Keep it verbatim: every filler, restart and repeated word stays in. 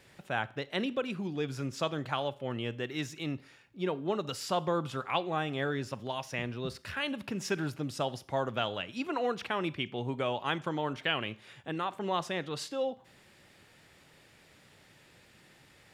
fact that anybody who lives in Southern California that is in, you know, one of the suburbs or outlying areas of Los Angeles kind of considers themselves part of L A. Even Orange County people who go, I'm from Orange County and not from Los Angeles, still